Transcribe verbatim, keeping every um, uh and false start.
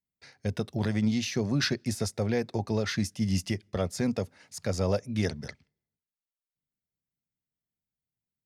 Этот уровень еще выше и составляет около шестьдесят процентов, сказала Гербер.